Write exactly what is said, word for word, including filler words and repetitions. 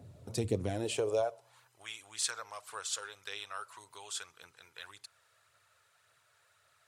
take advantage of that. We we set them up for a certain day, and our crew goes and and, and, and